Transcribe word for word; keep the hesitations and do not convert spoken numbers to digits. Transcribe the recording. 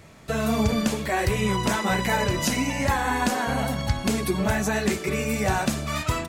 Então, com carinho pra marcar o dia, muito mais alegria.